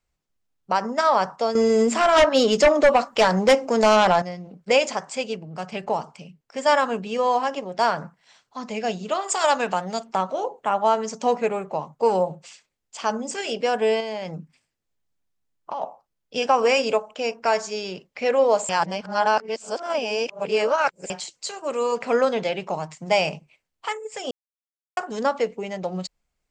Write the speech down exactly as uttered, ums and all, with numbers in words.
만나왔던 사람이 이 정도밖에 안 됐구나라는 내 자책이 뭔가 될 것 같아. 그 사람을 미워하기보단, 아, 내가 이런 사람을 만났다고? 라고 하면서 더 괴로울 것 같고, 잠수 이별은, 어, 얘가 왜 이렇게까지 괴로웠어야 하나겠어의 얘와 추측으로 결론을 내릴 것 같은데, 환승이 딱 눈앞에 보이는 너무